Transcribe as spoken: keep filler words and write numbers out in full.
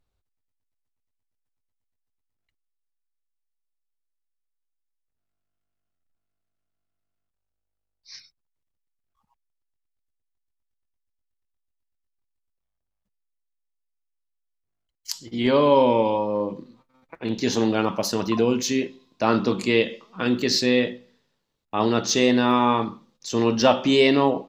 Io, anch'io sono un gran appassionato di dolci, tanto che anche se a una cena sono già pieno,